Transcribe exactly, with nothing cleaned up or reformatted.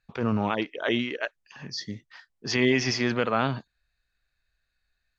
pero no, hay, hay, sí, sí, sí, sí, es verdad.